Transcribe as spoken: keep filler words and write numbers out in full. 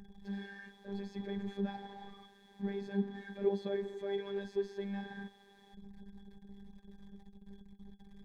I'm just too grateful for that reason, but also for anyone that's listening that